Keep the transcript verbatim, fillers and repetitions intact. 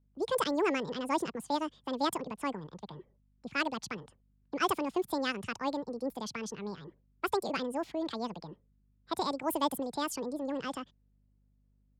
Wie könnte ein junger Mann in einer solchen Atmosphäre seine Werte und Überzeugungen entwickeln? Die Frage bleibt spannend. Im Alter von nur fünfzehn Jahren trat Eugen in die Dienste der spanischen Armee ein. Was denkt ihr über einen so frühen Karrierebeginn? Hätte er die große Welt des Militärs schon in diesem jungen Alter